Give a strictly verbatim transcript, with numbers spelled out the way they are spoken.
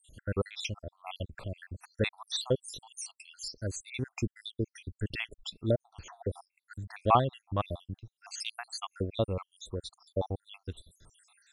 generation of mankind, they were so philosophies as the introducers to predict let the force of divine mind as the effects of the weather was was controlled in the